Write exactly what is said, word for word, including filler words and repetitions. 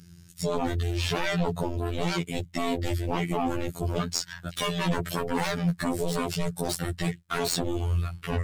Forme de gemme au Congolais était devenue une monnaie courante. Quel est le problème que vous aviez constaté à ce moment-là?